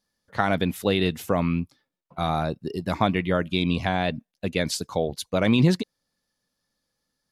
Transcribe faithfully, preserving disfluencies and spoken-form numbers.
kind of inflated from uh, the hundred-yard game he had against the Colts. But, I mean, his